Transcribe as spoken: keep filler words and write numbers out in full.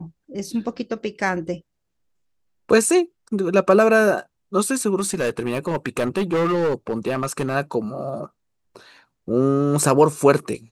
Es un poquito picante. Pues sí, la palabra, no estoy seguro si la determiné como picante, yo lo pondría más que nada como un sabor fuerte.